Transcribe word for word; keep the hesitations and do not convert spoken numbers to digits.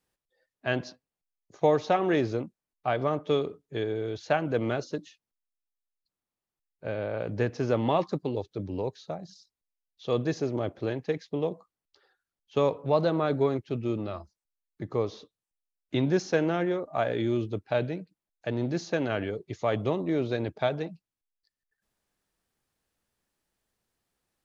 And for some reason, I want to uh, send a message uh, that is a multiple of the block size. So this is my plain text block. So what am I going to do now? Because in this scenario, I use the padding. And in this scenario, if I don't use any padding,